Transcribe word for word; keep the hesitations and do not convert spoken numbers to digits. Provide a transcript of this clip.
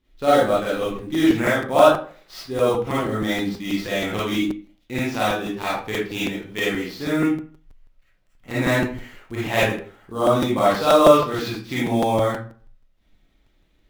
Sorry about that little confusion there, but still, point remains the same. He'll be inside the top fifteen very soon. And then we had Ronnie Barcelos versus Timur